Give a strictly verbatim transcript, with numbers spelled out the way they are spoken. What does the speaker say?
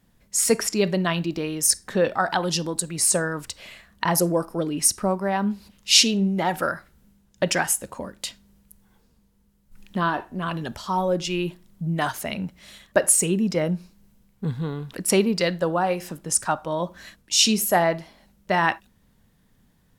sixty of the ninety days could are eligible to be served as a work release program. She never addressed the court. Not, not an apology, nothing. But Sadie did. Mm-hmm. But Sadie did, the wife of this couple. She said that